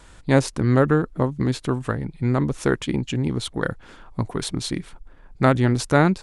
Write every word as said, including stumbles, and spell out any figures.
Yes, the murder of Mister Vrain in number thirteen Geneva Square on Christmas Eve. Now do you understand?